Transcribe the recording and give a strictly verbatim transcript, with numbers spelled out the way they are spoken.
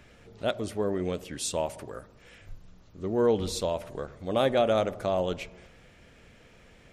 That was where we went through software. The world is software. When I got out of college,